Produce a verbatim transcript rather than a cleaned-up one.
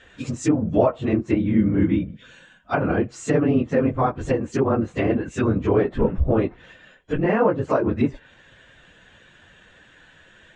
you can still watch an M C U movie, I don't know, seventy, seventy-five percent and still understand it, still enjoy it to a point. But now, just like with this